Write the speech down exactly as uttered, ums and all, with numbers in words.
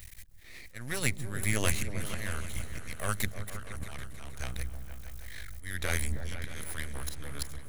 and really to reveal a hidden hierarchy in the architecture of modern compounding. We are diving deep into the frameworks known as the